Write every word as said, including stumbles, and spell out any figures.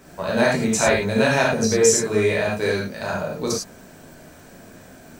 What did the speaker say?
and that can be tightened, and that happens basically at the uh, what's